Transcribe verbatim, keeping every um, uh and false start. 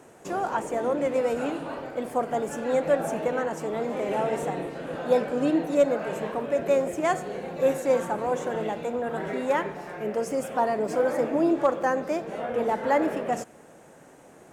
Hacia dónde debe ir el fortalecimiento del Sistema Nacional Integrado de Salud. Y el CUDIM tiene entre sus competencias ese desarrollo de la tecnología, entonces para nosotros es muy importante que la planificación